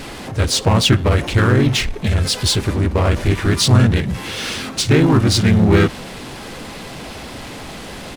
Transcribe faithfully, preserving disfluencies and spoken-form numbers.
that's sponsored by Carriage and specifically by Patriots Landing. Today we're visiting with